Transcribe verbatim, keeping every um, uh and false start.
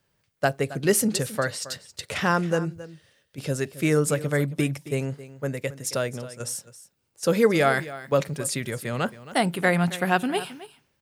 that they could listen to first to calm them, because it feels like a very big thing when they get this diagnosis. So here we are. Welcome to the studio, Fiona. Thank you very much for having me.